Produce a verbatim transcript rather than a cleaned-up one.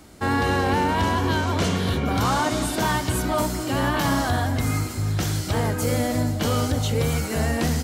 My heart is like a smoke gun, but I didn't pull the trigger.